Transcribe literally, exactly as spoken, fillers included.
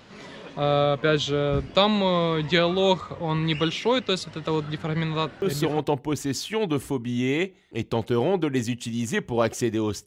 Опять же, там euh, диалог, он небольшой, то есть вот это вот défragmentation. Seront en possession de faux billets et tenteront de les utiliser pour accéder au